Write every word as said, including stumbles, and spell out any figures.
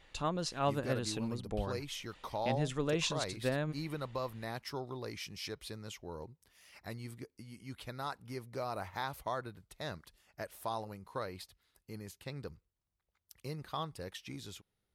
Thomas Alva Edison was born, and his relations to, to them, even above natural relationships in this world, and you've you, you cannot give God a half-hearted attempt at following Christ in his kingdom. In context, Jesus